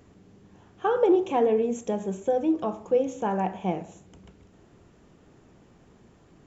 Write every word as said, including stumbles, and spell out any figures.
how many calories does a serving of Kueh Salat have